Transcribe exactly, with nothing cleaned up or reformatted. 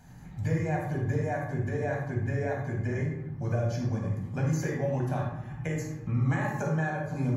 Day after day after day after day after day without you winning. Let me say it one more time. It's mathematically impossible.